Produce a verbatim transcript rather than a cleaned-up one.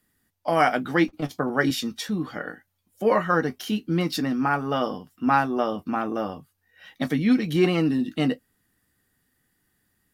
are a great inspiration to her, for her to keep mentioning my love, my love, my love. And for you to get into, into